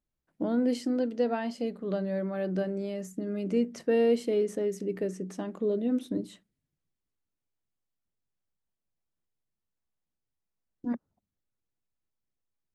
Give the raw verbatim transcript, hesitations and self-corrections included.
Onun dışında bir de ben şey kullanıyorum arada. Niacinamide ve şey salisilik asit. Sen kullanıyor musun hiç? Hı.